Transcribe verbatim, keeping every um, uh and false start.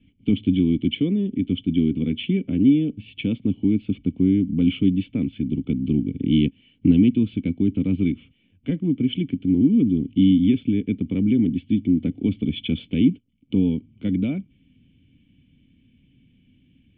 То, что делают ученые, и то, что делают врачи, они сейчас находятся в такой большой дистанции друг от друга, и наметился какой-то разрыв. Как вы пришли к этому выводу, и если эта проблема действительно так остро сейчас стоит, то когда